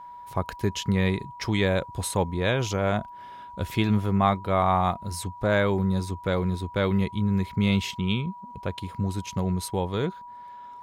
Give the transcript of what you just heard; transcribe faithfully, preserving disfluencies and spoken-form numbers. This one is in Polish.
faktycznie czuję po sobie, że film wymaga zupełnie, zupełnie, zupełnie innych mięśni, takich muzyczno-umysłowych,